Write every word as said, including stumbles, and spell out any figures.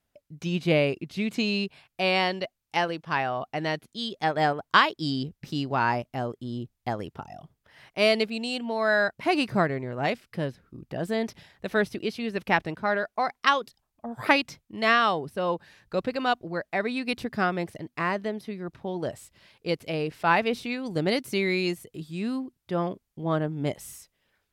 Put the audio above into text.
D J Juti and Ellie Pyle, and that's E L L I E P Y L E, Ellie Pyle. And if you need more Peggy Carter in your life, because who doesn't, the first two issues of Captain Carter are out right now. So go pick them up wherever you get your comics and add them to your pull list. It's a five-issue limited series you don't want to miss.